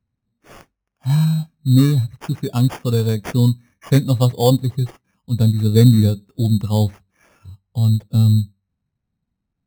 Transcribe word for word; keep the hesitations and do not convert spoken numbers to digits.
Nee, hab zu viel Angst vor der Reaktion, schenk noch was Ordentliches und dann diese Wendy da oben drauf. Und ähm,